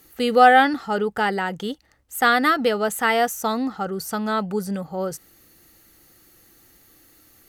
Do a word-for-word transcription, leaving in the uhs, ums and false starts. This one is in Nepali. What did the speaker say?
विवरणहरूका लागि साना व्यवसाय सङ्घहरूसँग बुझ्नुहोस्।